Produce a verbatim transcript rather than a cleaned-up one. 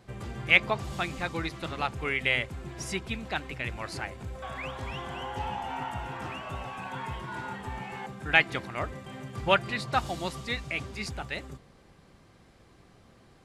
একক সংখ্যাগৰিষ্ঠতা লাভ কৰিলে ছিকিম ক্ৰান্তিকাৰী মৰ্চাই। ৰাজ্যখনৰ বত্ৰিশটা সমষ্টিৰ একত্ৰিশটাতে